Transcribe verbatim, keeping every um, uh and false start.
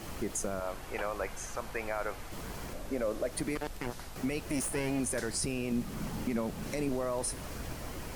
It's uh, you know, like something out of, you know, like to be able to make these things that are seen, you know, anywhere else